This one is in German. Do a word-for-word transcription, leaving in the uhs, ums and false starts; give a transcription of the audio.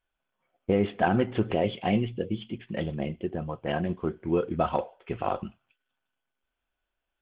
Er ist damit zugleich eines der wichtigsten Elemente der modernen Kultur überhaupt geworden.